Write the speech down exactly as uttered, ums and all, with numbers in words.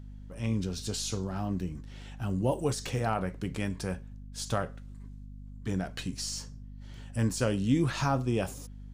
angels just surrounding, and what was chaotic began to start being at peace. And so you have the authority